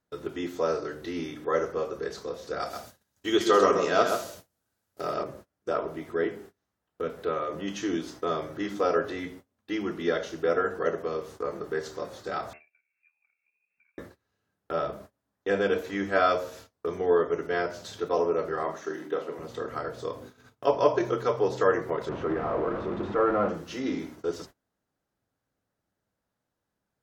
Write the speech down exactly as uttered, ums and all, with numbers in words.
the B flat or D right above the bass clef staff. You could start on the F, uh, that would be great, but um, you choose um, B flat or D. D would be actually better, right above um, the bass clef staff. Uh, and then if you have a more of an advanced development of your embouchure, you definitely want to start higher. So I'll, I'll pick a couple of starting points and show you how it works. So to start on G, this is